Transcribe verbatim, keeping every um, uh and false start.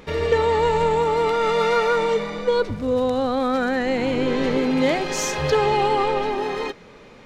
Not the boy next door.